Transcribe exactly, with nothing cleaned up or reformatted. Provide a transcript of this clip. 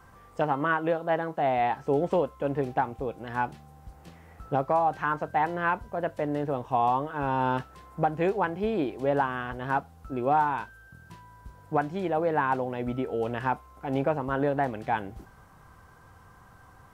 จะสามารถเลือกได้ตั้งแต่สูงสุดจนถึงต่ำสุดนะครับแล้วก็ time stamp นะครับก็จะเป็นในส่วนของอ่าบันทึกวันที่เวลานะครับหรือว่าวันที่และเวลาลงในวิดีโอนะครับอันนี้ก็สามารถเลือกได้เหมือนกัน